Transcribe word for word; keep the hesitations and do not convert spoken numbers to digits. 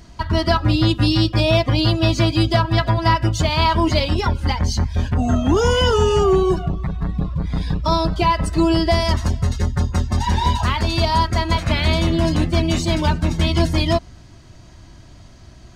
Peu dormi, vite déprimé, j'ai dû dormir dans la gouttière où j'ai eu un flash. Ouh, en quatre cool d'air. Allez hop, un matin, une louloute est venue chez moi pour pédosser l'eau.